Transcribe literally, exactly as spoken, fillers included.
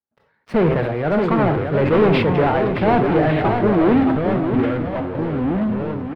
سيتغير القرار. لدي الشجاعة الكافية أن أقول